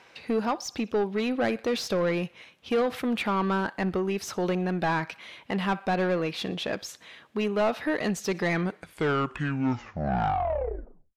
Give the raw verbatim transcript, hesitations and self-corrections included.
who helps people rewrite their story, heal from trauma and beliefs holding them back, and have better relationships. We love her Instagram, Therapy with Her.